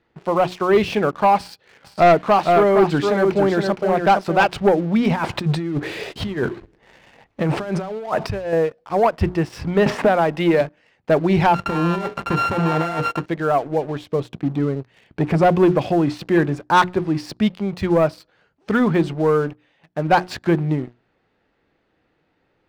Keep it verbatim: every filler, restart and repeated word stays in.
for restoration or cross uh, crossroads uh, or center point or, or something like that. So that's what we have to do here. And friends, I want to I want to dismiss that idea that we have to look to someone else to figure out what we're supposed to be doing, because I believe the Holy Spirit is actively speaking to us through His Word, and that's good news.